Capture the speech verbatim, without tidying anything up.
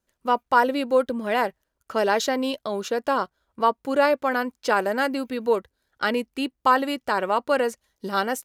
वा पालवी बोट म्हळ्यार खलाश्यांनी अंशतः वा पुरायपणान चालना दिवपी बोट आनी ती पालवी तारवापरस ल्हान आसता.